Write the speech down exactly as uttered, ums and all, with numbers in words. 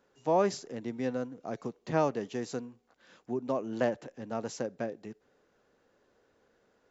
Voiced and demeanor, I could tell that Jason would not let another setback de-